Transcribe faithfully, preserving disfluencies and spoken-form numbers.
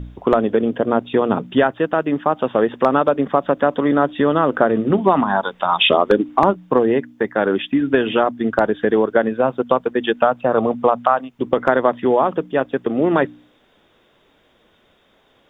la nivel internațional. Piațeta din fața sau esplanada din fața Teatrului Național, care nu va mai arăta așa. Avem alt proiect pe care îl știți deja, prin care se reorganizează toată vegetația, rămân platanii, după care va fi o altă piațetă mult mai